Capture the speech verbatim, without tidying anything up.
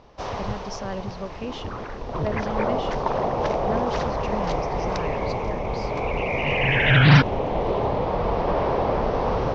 It had decided his vocation, read his ambition, nourished his dreams, desires, hopes.